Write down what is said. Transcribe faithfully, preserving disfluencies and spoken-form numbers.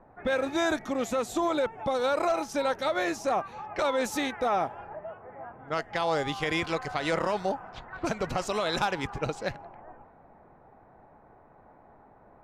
Perder Cruz Azul es para agarrarse la cabeza, cabecita. No acabo de digerir lo que falló Romo cuando pasó lo del árbitro, o sea.